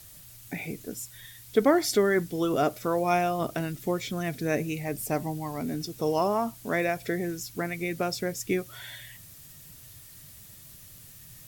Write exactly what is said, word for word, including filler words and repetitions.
I hate this. Jabbar's story blew up for a while, and unfortunately after that he had several more run-ins with the law right after his renegade bus rescue.